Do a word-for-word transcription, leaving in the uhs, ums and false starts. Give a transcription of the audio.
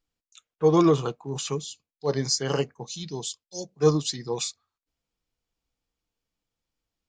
Todos los recursos pueden ser recogidos o producidos.